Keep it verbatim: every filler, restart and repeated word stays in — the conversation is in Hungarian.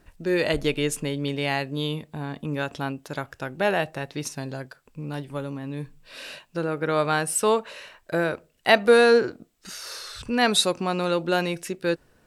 Bő egy egész négy milliárdnyi ingatlant raktak bele, tehát viszonylag nagy volumenű dologról van szó. Ebből nem sok Manolo Blahnik cipőt